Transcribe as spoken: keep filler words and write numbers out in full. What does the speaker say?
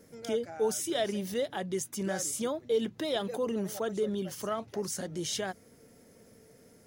que, aussi arrivé à destination, elle paie encore une fois deux mille francs pour sa décharge.